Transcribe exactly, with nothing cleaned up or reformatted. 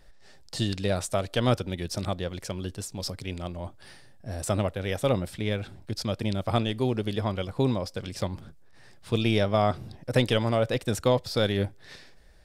tydliga, starka mötet med Gud. Sen hade jag väl liksom lite små saker innan och eh, sen har det varit en resa då med fler gudsmöten innan, för han är ju god och vill ju ha en relation med oss där vi liksom får leva. Jag tänker om man har ett äktenskap så är det ju